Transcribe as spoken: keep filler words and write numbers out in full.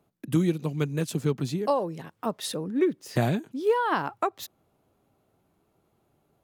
Doe je het nog met net zoveel plezier? Oh ja, absoluut. Ja, hè? Ja, absoluut.